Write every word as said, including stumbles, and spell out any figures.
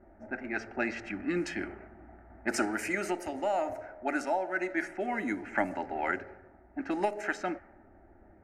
that he has placed you into. It's a refusal to love what is already before you from the Lord and to look for some